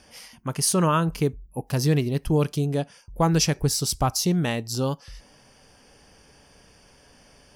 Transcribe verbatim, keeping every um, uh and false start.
ma che sono anche occasioni di networking quando c'è questo spazio in mezzo